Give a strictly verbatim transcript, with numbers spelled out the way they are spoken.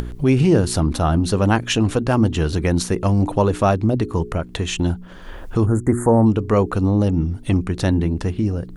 We hear sometimes of an action for damages against the unqualified medical practitioner who has deformed a broken limb in pretending to heal it.